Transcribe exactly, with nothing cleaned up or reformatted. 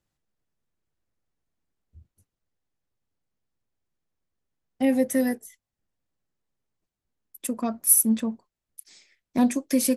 Evet, evet. Çok haklısın, çok. Yani çok teşekkür